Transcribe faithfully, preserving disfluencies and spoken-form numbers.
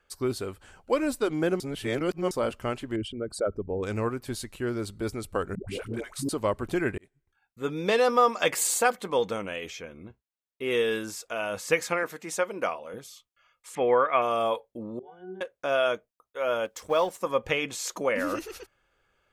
exclusive. What is the minimum slash contribution acceptable in order to secure this business partnership and exclusive opportunity? The minimum acceptable donation is uh, six hundred fifty-seven dollars for uh, one uh, uh, twelfth of a page square